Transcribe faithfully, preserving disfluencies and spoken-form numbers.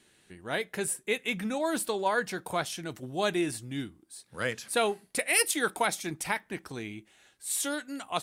right? Because it ignores the larger question of what is news. Right. So to answer your question technically, certain